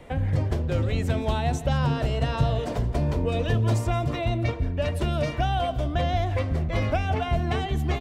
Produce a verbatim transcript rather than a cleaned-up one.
The reason why I started out, well, it was something that took over me. It paralyzed me.